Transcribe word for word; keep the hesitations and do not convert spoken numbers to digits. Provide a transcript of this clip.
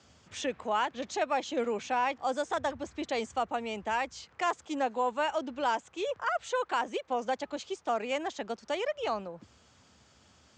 Przykład, że trzeba się ruszać, o zasadach bezpieczeństwa pamiętać, kaski na głowę, odblaski, a przy okazji poznać jakąś historię naszego tutaj regionu.